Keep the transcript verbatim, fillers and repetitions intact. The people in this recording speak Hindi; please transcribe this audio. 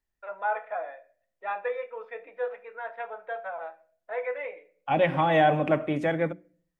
मार खाया है। जानते ही है कि उसके टीचर से कितना अच्छा बनता था, है कि नहीं? अरे हाँ यार, मतलब टीचर के तो